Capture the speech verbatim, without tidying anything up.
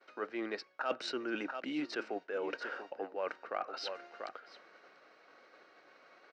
reviewing this absolutely beautiful build on World of Crafts.